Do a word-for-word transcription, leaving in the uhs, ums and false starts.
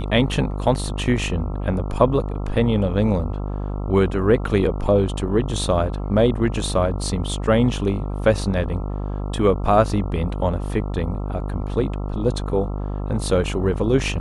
the ancient constitution and the public opinion of England were directly opposed to regicide made regicide seem strangely fascinating to a party bent on effecting a complete political and social revolution.